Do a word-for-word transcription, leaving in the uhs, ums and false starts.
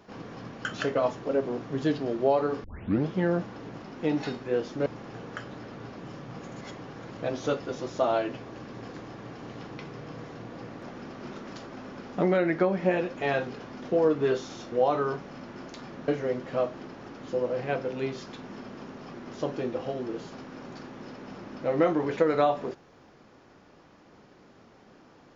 take off whatever residual water here into this mixer and set this aside. I'm going to go ahead and pour this water measuring cup so that I have at least something to hold this. Now remember, we started off with